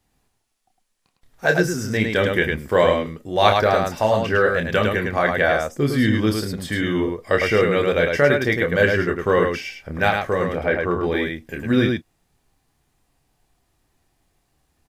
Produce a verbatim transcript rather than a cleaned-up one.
Hi, this is Nate Duncan from Locked On's Hollinger and Duncan podcast. Those of you who listen to our show know that I try to take a measured approach. I'm not prone to hyperbole. It really